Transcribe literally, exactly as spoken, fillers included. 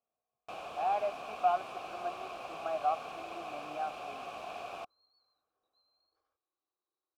Add S P Balasubramanian to my Rockabilly Mania playlist.